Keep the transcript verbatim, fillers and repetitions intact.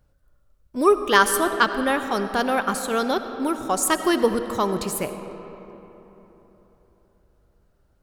মোৰ ক্লাছত আপোনাৰ সন্তানৰ আচৰণত মোৰ সঁচাকৈ বহুত খং উঠিছে!